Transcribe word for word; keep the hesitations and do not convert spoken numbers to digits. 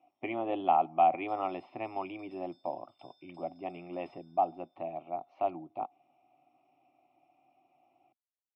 Prima dell'alba arrivano all'estremo limite del porto. Il guardiano inglese balza a terra, saluta